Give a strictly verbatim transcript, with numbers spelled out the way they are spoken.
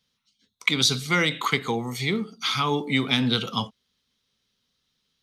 give us a very quick overview how you ended up